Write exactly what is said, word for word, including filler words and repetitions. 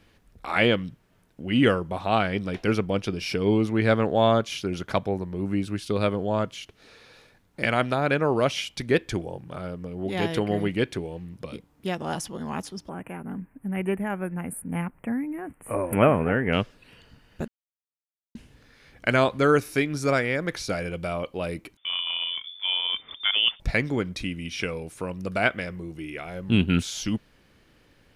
I am, we are behind. Like, there's a bunch of the shows we haven't watched. There's a couple of the movies we still haven't watched. And I'm not in a rush to get to them. Um, we'll yeah, get to them when we get to them. But yeah, the last one we watched was Black Adam. And I did have a nice nap during it. Oh, well, there you go. But and now there are things that I am excited about, like Penguin T V show from the Batman movie. I'm mm-hmm. super